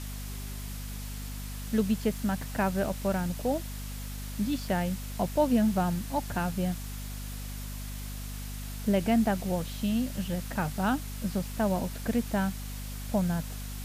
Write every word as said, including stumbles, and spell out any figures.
Lubicie smak kawy o poranku? Dzisiaj opowiem Wam o kawie. Legenda głosi, że kawa została odkryta ponad